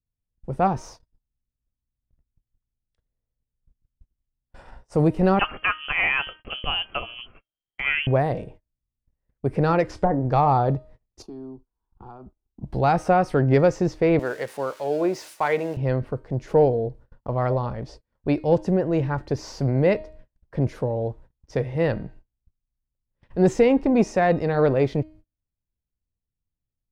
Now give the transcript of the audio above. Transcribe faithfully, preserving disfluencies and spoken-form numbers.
with us. So we cannot way. We cannot expect God to uh, bless us or give us his favor if we're always fighting him for control of our lives. We ultimately have to submit control to him. And the same can be said in our relationship.